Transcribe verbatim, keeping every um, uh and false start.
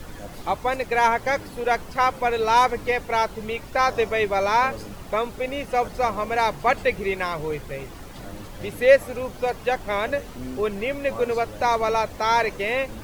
अपन ग्राहकक सुरक्षा पर लाभ के प्राथमिकता देबय वाला कंपनी सबसँ हमरा बड्ड घृणा होइत अछि, विशेष रूपसँ जखन ओ निम्न गुणवत्ता वाला तार के